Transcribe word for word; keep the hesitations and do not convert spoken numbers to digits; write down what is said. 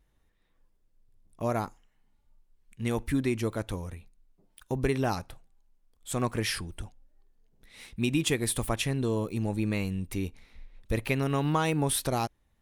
Ora ne ho più dei giocatori. Ho brillato. Sono cresciuto. Mi dice che sto facendo i movimenti perché non ho mai mostrato